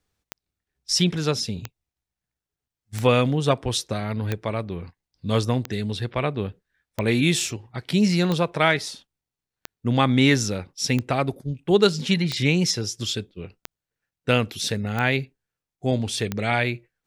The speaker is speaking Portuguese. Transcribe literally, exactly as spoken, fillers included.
Simples assim. Vamos apostar no reparador. Nós não temos reparador. Falei isso há quinze anos atrás. Numa mesa, sentado com todas as diligências do setor. Tanto o Senai, como o Sebrae,